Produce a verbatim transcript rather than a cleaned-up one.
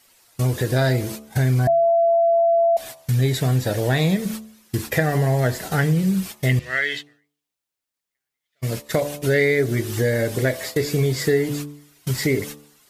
Well, today, homemade. And these ones are lamb with caramelised onion and rosemary. On the top there with the black sesame seeds. You see it.